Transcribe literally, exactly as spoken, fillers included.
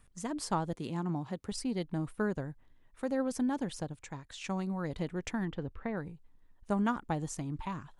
Zeb saw that the animal had proceeded no further, for there was another set of tracks showing where it had returned to the prairie, though not by the same path.